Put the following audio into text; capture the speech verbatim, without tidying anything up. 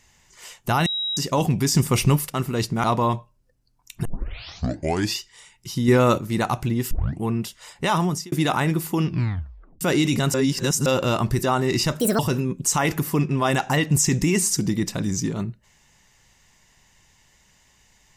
Daniel hört sich auch ein bisschen verschnupft an, vielleicht mehr, aber für euch hier wieder ablief. Und ja, haben uns hier wieder eingefunden. Ich war eh die ganze Zeit, ich lässt, äh, am P C. Daniel, ich habe diese Woche Zeit gefunden, meine alten C Ds zu digitalisieren.